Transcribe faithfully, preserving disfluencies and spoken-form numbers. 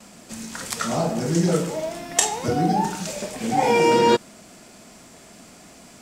Ah, very good. Very good.